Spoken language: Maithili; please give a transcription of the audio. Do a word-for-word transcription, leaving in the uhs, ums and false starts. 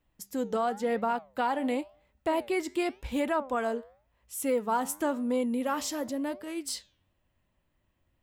वस्तु दऽ जयबाक कारणे पैकेजकेँ फेरय पड़ल से वास्तवमे निराशाजनक अछि।